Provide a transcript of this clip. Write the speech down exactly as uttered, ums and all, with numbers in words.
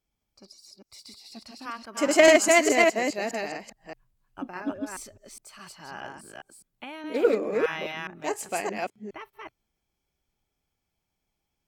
talk about about tatas and ooh, that's fun.